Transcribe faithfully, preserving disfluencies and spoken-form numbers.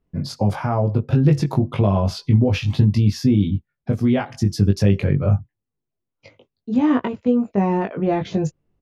of how the political class in Washington, D C have reacted to the takeover? Yeah, I think that reactions